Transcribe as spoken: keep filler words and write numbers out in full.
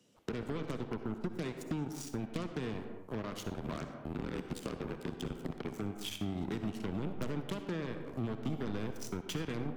Revolta, după cum știți, a extins în toate orașele mari, în episoadele ce sunt prezenți și etnici români. Avem toate motivele să cerem